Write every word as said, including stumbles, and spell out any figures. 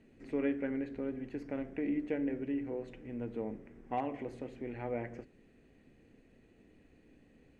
Storage, primary storage, which is connected to each and every host in the zone. All clusters will have access.